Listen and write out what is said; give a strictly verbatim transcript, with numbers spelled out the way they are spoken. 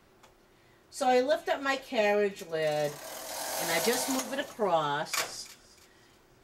So I lift up my carriage lid, and I just move it across,